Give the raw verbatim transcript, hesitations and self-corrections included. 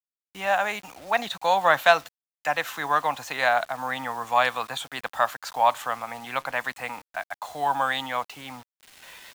Yeah, I mean, when he took over, I felt that if we were going to see a, a Mourinho revival, this would be the perfect squad for him. I mean, you look at everything, a, a core Mourinho team,